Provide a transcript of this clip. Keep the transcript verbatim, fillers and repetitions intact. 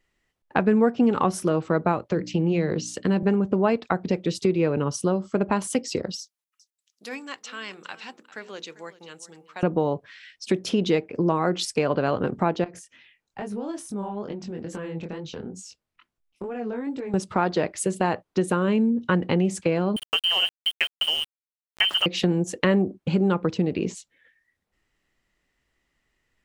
I've been working in Oslo for about thirteen years, and I've been with the White Architecture Studio in Oslo for the past six years. During that time, I've had the privilege of working on some incredible, strategic, large-scale development projects, as well as small, intimate design interventions. And what I learned during those projects is that design on any scale, contradictions, and hidden opportunities.